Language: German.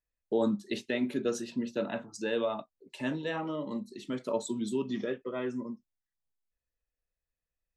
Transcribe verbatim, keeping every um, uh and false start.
Und ich denke, dass ich mich dann einfach selber kennenlerne und ich möchte auch sowieso die Welt bereisen und